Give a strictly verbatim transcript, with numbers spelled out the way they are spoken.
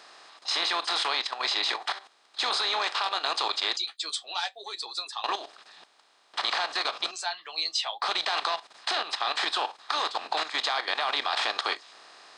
邪修之所以成为邪修，就是因为他们能走捷径，就从来不会走正常路。你看这个冰山熔岩巧克力蛋糕，正常去做，各种工具加原料立马劝退。